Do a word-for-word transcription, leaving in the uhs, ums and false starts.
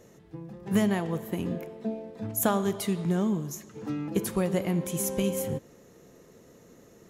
Then I will think, solitude knows it's where the empty space is.